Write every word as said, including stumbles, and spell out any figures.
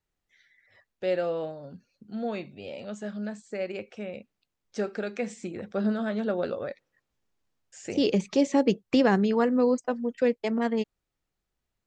pero muy bien. O sea, es una serie que yo creo que sí, después de unos años lo vuelvo a ver. Sí, Sí. es que es adictiva. A mí igual me gusta mucho el tema de